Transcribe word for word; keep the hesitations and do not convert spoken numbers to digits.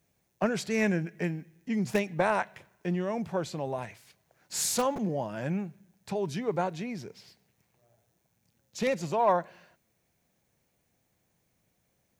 Understand, and, and you can think back in your own personal life. Someone told you about Jesus. Chances are,